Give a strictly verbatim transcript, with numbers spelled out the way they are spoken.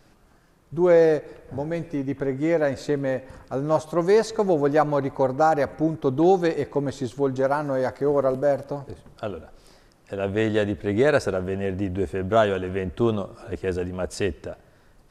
Due momenti di preghiera insieme al nostro Vescovo. Vogliamo ricordare appunto dove e come si svolgeranno e a che ora, Alberto? Allora, la veglia di preghiera sarà venerdì due febbraio alle ventuno alla chiesa di Mazzetta,